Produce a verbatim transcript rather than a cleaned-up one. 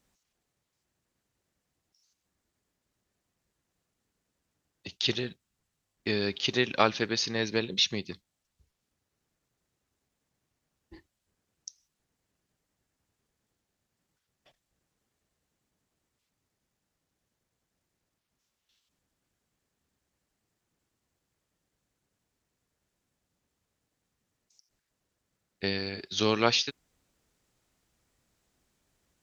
E, Kiril, e, Kiril alfabesini ezberlemiş miydin? E, zorlaştı.